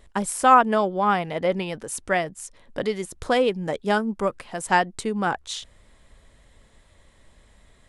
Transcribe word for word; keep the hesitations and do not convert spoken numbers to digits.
I saw no wine at any of the spreads, but it is plain that young Brooke has had too much.